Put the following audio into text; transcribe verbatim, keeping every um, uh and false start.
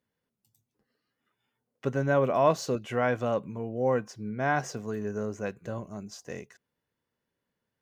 But then that would also drive up rewards massively to those that don't unstake.